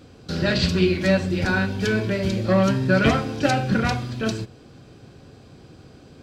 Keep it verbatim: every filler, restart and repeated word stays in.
Der Schwiebers die Hand weh und runter tropft das